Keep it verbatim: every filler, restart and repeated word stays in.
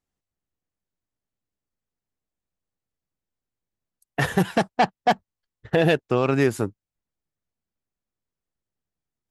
Evet, doğru diyorsun.